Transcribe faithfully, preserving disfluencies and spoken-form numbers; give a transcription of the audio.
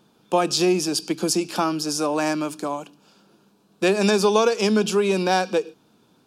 by Jesus because he comes as the Lamb of God. And there's a lot of imagery in that that